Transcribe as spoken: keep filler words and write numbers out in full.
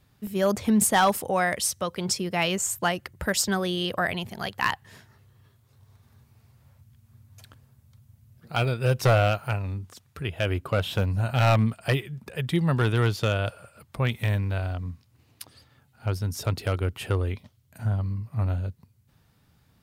revealed himself or spoken to you guys, like, personally or anything like that? I don't, that's a, I don't, it's a pretty heavy question. Um, I I do remember there was a point in, um, I was in Santiago, Chile, um, on a